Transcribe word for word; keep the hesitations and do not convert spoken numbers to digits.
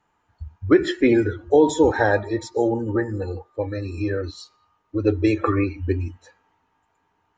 Whitfield also had its own windmill for many years, with a bakery beneath.